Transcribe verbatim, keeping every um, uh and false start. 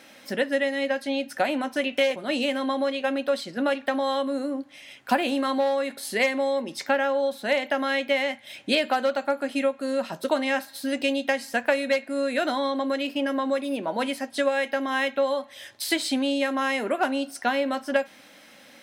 つれづれの枝地に使い祭りて、この家の守り神と静まりたまむ。彼今も行く末も道からを添えたまえて、家角高く広く初子や続けに立ち栄ゆべく、世の守り日の守りに守り幸はえたまえと、つせしみ山へうろがみ使い祭ら。